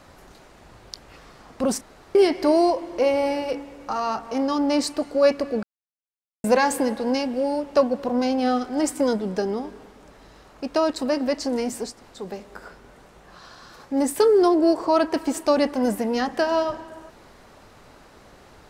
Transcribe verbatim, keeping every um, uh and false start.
Простението е а, едно нещо, което когато израсне до него, то го променя наистина до дъно и този човек вече не е същия човек. Не са много хората в историята на Земята,